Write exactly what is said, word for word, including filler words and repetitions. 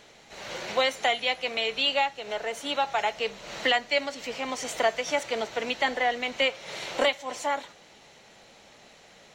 el día que me diga, que me reciba, para que planteemos y fijemos estrategias que nos permitan realmente reforzar